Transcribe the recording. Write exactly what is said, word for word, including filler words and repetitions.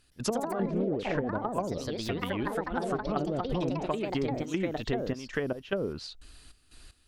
It's all right here with trade opposites of the youth for leave to take any trade I chose.